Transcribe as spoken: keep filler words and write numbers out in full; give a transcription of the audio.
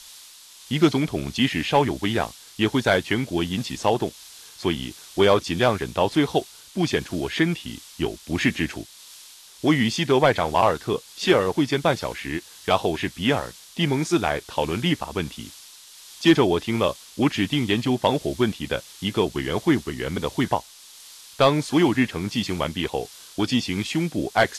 一个总统即使稍有微恙，也会在全国引起骚动，所以我要尽量忍到最后，不显出我身体有不适之处。我与西德外长瓦尔特·谢尔会见半小时，然后是比尔·蒂蒙斯来讨论立法问题。接着我听了我指定研究防火问题的一个委员会委员们的汇报。当所有日程进行完毕后，我进行胸部 X